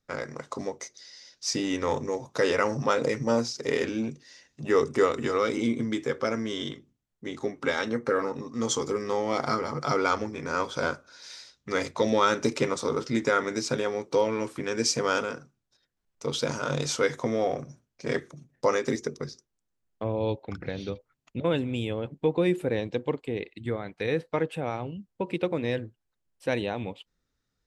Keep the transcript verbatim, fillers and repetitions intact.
A ver, no es como que si no nos cayéramos mal. Es más, él, yo, yo, yo lo i- invité para mi, mi cumpleaños, pero no- nosotros no habla- hablamos ni nada. O sea, no es como antes que nosotros literalmente salíamos todos los fines de semana. Entonces, ajá, eso es como que pone triste, pues. Oh, comprendo. No, el mío es un poco diferente porque yo antes parchaba un poquito con él. Salíamos.